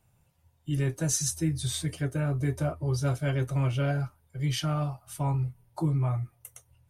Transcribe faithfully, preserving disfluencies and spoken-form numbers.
Il est assisté du secrétaire d'État aux Affaires étrangères Richard von Kuhlmann.